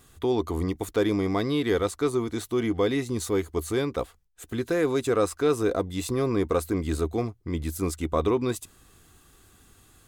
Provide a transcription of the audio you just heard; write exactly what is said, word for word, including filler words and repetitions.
Толок в неповторимой манере рассказывает истории болезней своих пациентов, вплетая в эти рассказы объясненные простым языком медицинские подробности